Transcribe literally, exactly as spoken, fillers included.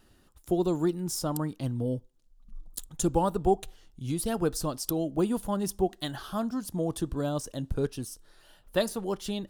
For the written summary and more. To buy the book, use our website store where you'll find this book and hundreds more to browse and purchase. Thanks for watching.